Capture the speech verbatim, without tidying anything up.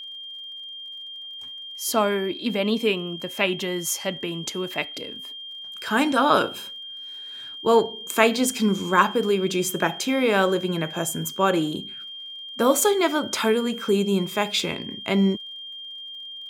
So, if anything, the phages had been too effective. Kind of. Well, phages can rapidly reduce the bacteria living in a person's body. They'll also never totally clear the infection, and